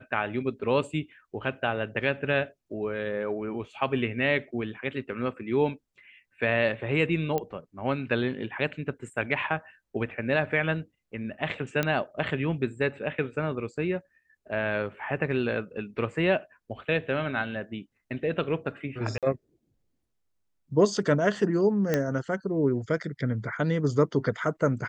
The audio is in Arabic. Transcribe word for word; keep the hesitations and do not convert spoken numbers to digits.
على اليوم الدراسي، وخدت على الدكاتره و- و- واصحابي اللي هناك والحاجات اللي بتعملوها في اليوم. ف- فهي دي النقطه، ان هو انت ال- الحاجات اللي انت بتسترجعها وبتحن لها فعلا، ان اخر سنه او اخر يوم بالذات في اخر سنه دراسيه آه، في حياتك ال- الدراسيه مختلف تماما عن اللي قبليه. انت ايه تجربتك فيه في حاجات؟ بالظبط. بص، كان اخر يوم انا فاكره وفاكر كان امتحان ايه بالظبط، وكانت حتى امتحان